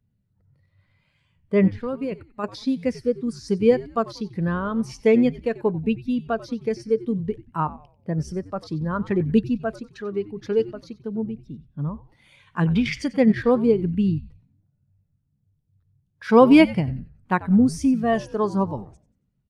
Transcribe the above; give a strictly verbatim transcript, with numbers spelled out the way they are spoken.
Ten člověk patří ke světu, svět patří k nám, stejně tak jako bytí patří ke světu by, a ten svět patří k nám, čili bytí patří k člověku, člověk patří k tomu bytí. Ano? A když chce ten člověk být člověkem, tak musí vést rozhovor.